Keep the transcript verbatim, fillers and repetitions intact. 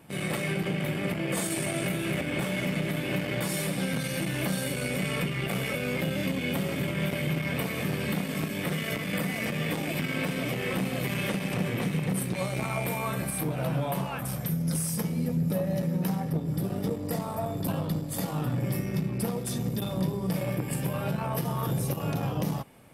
Don't you know that it's what I want, it's what I want.